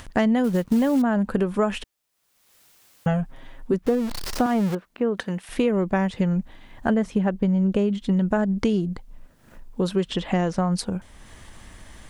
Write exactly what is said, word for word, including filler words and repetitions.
I know that no man could have rushed with those signs of guilt and fear about him unless he had been engaged in a bad deed, was Richard Hare's answer.